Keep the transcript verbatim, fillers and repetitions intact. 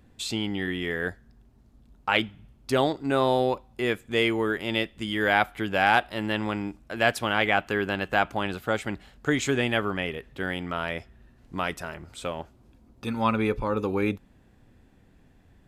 senior year. I don't know if they were in it the year after that, and then when that's when I got there. Then at that point as a freshman, pretty sure they never made it during my my time. So didn't want to be a part of the Wade.